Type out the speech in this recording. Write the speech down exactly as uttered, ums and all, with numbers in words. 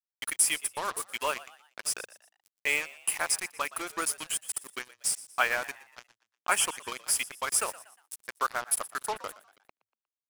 You can see him tomorrow if you like, I said. And, casting my good resolutions to the winds, I added, I shall be going to see him myself, and perhaps Doctor Thorndyke.